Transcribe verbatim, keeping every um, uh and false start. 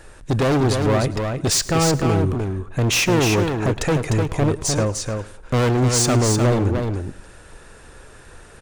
The day was bright, the sky blue, and Sherwood had taken upon itself early summer raiment.